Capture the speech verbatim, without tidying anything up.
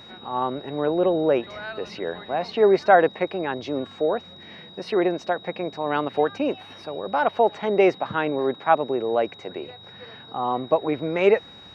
um, and we're a little late this year. Last year we started picking on June fourth. This year we didn't start picking until around the fourteenth, so we're about a full ten days behind where we'd probably like to be. Um, but we've made it